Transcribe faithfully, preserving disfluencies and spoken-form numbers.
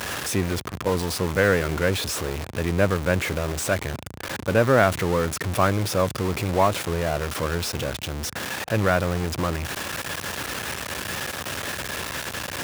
received this proposal so very ungraciously that he never ventured on a second, but ever afterwards confined himself to looking watchfully at her for her suggestions, and rattling his money.